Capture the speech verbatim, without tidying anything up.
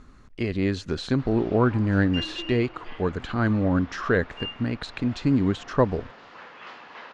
It is the simple, ordinary mistake or the time-worn trick that makes continuous trouble.